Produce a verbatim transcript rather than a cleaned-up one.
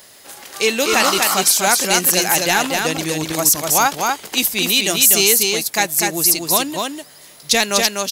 Hello, Cadet Foxtrot, Renzel Adam, le numéro trois cent trois, il finit dans seize point quatre zéro secondes. Janos